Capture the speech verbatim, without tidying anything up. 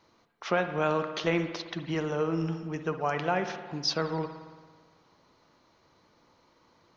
Treadwell claimed to be alone with the wildlife on several